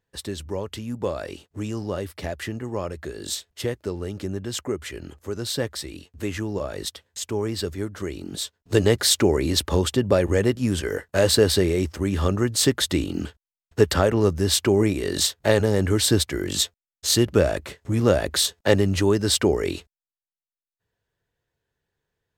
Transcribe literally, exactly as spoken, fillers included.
is brought to you by Real Life Captioned Eroticas. Check the link in the description for the sexy, visualized stories of your dreams. The next story is posted by Reddit user S S A A three sixteen. The title of this story is Anna and Her Sisters. Sit back, relax, and enjoy the story.